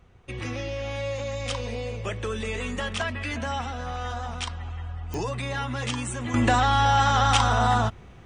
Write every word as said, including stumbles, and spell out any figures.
बटोले रहिंदा तकदा हो गया मरीज मुंडा।